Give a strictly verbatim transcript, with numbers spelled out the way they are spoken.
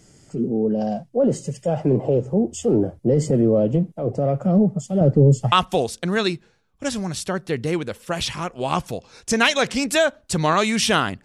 في الأولى. والاستفتاح من حيثه سنة ليس بواجب، أو تركه فصلاته صحيحة. Waffles, and really, who doesn't want to start their day with a fresh hot waffle? Tonight La Quinta, tomorrow you shine.